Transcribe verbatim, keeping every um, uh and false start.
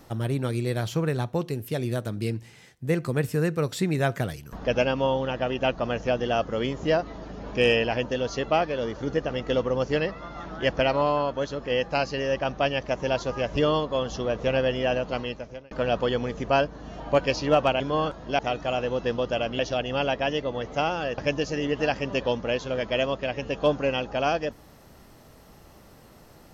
a Marino Aguilera sobre la potencialidad también del comercio de proximidad alcalaíno. Que tenemos una capital comercial de la provincia, que la gente lo sepa, que lo disfrute, también que lo promocione, y esperamos pues eso, que esta serie de campañas que hace la asociación con subvenciones venidas de otras administraciones, con el apoyo municipal, pues que sirva para la Alcalá de bote en bote ahora mismo, eso, animar la calle como está, la gente se divierte y la gente compra, eso es lo que queremos, que la gente compre en Alcalá. Que